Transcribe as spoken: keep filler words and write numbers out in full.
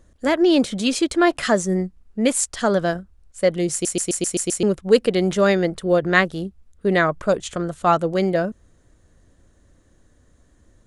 "Let me introduce you to my cousin, Miss Tulliver," said Lucy, with wicked enjoyment toward Maggie, who now approached from the farther window.